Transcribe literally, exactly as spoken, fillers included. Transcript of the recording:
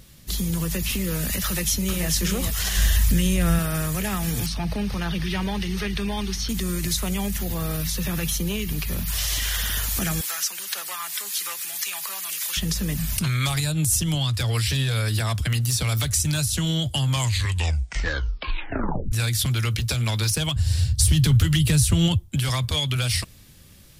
qui n'auraient pas pu euh, être vaccinés à ce jour. Mais euh, voilà, on, on se rend compte qu'on a régulièrement des nouvelles demandes aussi de, de soignants pour euh, se faire vacciner. Donc euh, voilà, on va sans doute avoir un taux qui va augmenter encore dans les prochaines semaines. Marianne Simon, interrogée euh, hier après-midi sur la vaccination en marge d'enquête. Direction de l'hôpital Nord de Sèvres, suite aux publications du rapport de la Chambre.